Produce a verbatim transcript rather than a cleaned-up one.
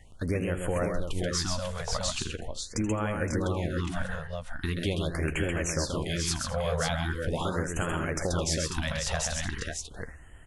Again, therefore, I left myself a question. Do I or do I love her? And again, I could return myself no answer, or rather, for the hundredth time, I told myself I detested her.